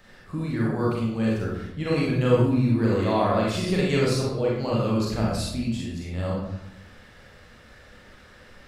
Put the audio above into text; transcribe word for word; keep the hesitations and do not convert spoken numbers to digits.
who you're working with, or you don't even know who you really are. Like, she's going to give us some, like one of those kind of speeches, you know.